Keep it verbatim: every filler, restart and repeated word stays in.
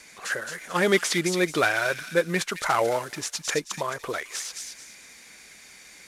Fairy, I am exceedingly glad that Mister Powart is to take my place.